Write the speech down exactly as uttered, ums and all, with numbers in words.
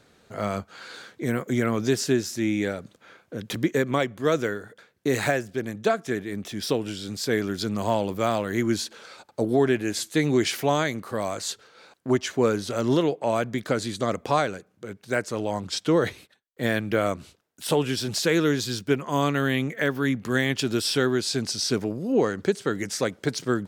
Uh, you know, you know, this is the uh, uh, to be uh, my brother. It has been inducted into Soldiers and Sailors in the Hall of Valor. He was awarded a Distinguished Flying Cross, which was a little odd because he's not a pilot, but that's a long story. And um, Soldiers and Sailors has been honoring every branch of the service since the Civil War in Pittsburgh. It's like Pittsburgh